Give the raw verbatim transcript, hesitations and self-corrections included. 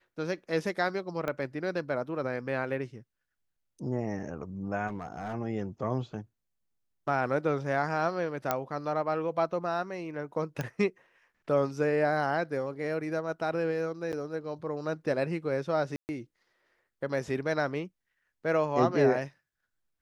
Entonces, ese cambio como repentino de temperatura también me da alergia. Mierda, mano, y entonces. Mano, entonces, ajá, me, me estaba buscando ahora para algo para tomarme y no encontré. Entonces, ajá, tengo que ahorita más tarde ver dónde, dónde compro un antialérgico, eso así, que me sirven a mí. Pero, joder, Es me que da,